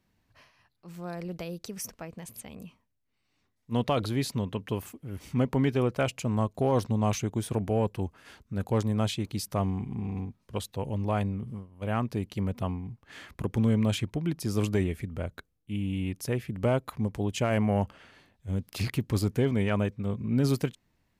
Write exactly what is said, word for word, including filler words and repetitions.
в людей, які виступають на сцені? Ну так, звісно. Тобто ми помітили те, що на кожну нашу якусь роботу, на кожні наші якісь там просто онлайн-варіанти, які ми там пропонуємо нашій публіці, завжди є фідбек. І цей фідбек ми получаємо тільки позитивний. Я навіть не зустрічаю